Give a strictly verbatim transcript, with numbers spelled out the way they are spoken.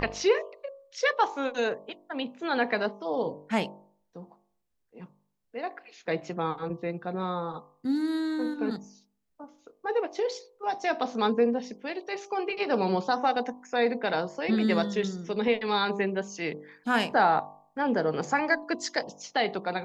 チア、チアパス、今みっつの中だと、はい。どこ、いや、ベラクリスが一番安全かな。うなんか、チーん。アパス、まあでも中心はチアパスも安全だし、プエルトエスコンディードももうサーファーがたくさんいるから、そういうう意味では中心、そん。の辺は安全だし、はい。ただ、なんだろうな、山岳地帯地帯とか、なんか